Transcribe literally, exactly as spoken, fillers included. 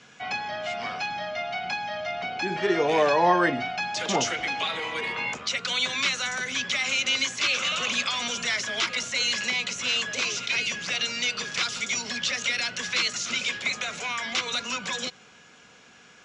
This video hard already. Come on. Check on your mans, I heard he got hit in his head, but he almost died, so I can say his name cause he ain't dead. How you let a nigga vouch for you who just got out the fence, sneaking pics back for I'm roll like Lil Bro.